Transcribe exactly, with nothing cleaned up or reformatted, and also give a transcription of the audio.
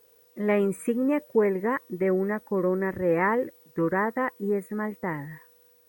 La insignia cuelga de una corona real dorada y esmaltada.